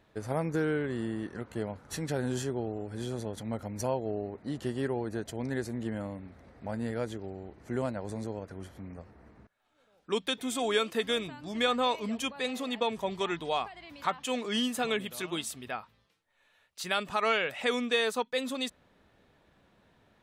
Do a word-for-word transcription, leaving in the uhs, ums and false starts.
사람들이 이렇게 막 칭찬해주시고 해주셔서 정말 감사하고, 이 계기로 이제 좋은 일이 생기면 많이 해가지고 훌륭한 야구선수가 되고 싶습니다. 롯데 투수 오현택은 무면허 음주 뺑소니범 검거를 도와 각종 의인상을 휩쓸고 있습니다. 지난 팔월 해운대에서 뺑소니